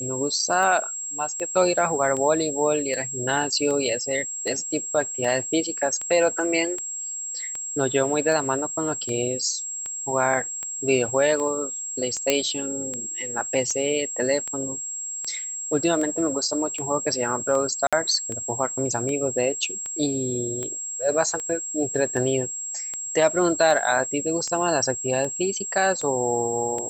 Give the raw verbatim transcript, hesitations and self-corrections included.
Me gusta más que todo ir a jugar voleibol, ir al gimnasio y hacer ese tipo de actividades físicas, pero también lo llevo muy de la mano con lo que es jugar videojuegos, PlayStation, en la P C, teléfono. Últimamente me gusta mucho un juego que se llama Brawl Stars, que lo puedo jugar con mis amigos, de hecho, y es bastante entretenido. Te voy a preguntar, ¿a ti te gustan más las actividades físicas o